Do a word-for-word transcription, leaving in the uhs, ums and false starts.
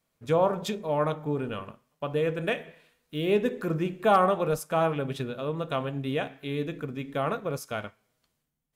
George ഓണക്കൂറിനാണ്. അപ്പം അദ്ദേഹത്തിൻ്റെ ഏത് കൃതിക്കാണ് പുരസ്കാരം ലഭിച്ചത്? അതൊന്ന് കമൻറ്റ് ചെയ്യുക. ഏത് കൃതിക്കാണ് പുരസ്കാരം?